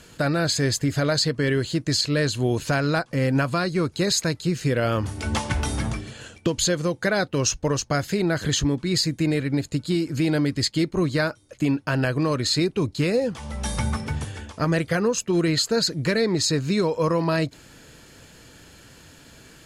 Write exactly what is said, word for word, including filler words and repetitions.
Τανάσε στη θαλάσσια περιοχή της Λέσβου, θαλα... ε, ναυάγιο και στα Κύθυρα. Το ψευδοκράτος προσπαθεί να χρησιμοποιήσει την ειρηνευτική δύναμη της Κύπρου για την αναγνώρισή του και... Αμερικανός τουρίστας γκρέμισε δύο Ρωμαϊκοί